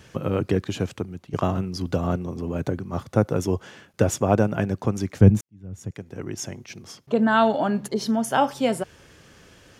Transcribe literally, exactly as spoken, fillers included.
äh, Geldgeschäfte mit Iran, Sudan und so weiter gemacht hat. Also das war dann eine Konsequenz dieser Secondary Sanctions. Genau, und ich muss auch hier sagen,